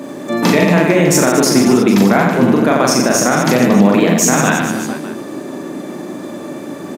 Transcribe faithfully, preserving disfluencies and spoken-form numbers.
Dan harga yang seratus ribu lebih murah untuk kapasitas RAM dan memori yang sama.